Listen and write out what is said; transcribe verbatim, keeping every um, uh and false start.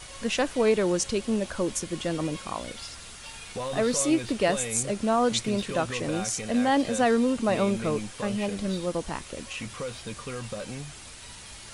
The chef-waiter was taking the coats of the gentlemen callers. I received the guests, playing, acknowledged the introductions, and, and then, as I removed my own coat, I handed him the little package. You press the clear button.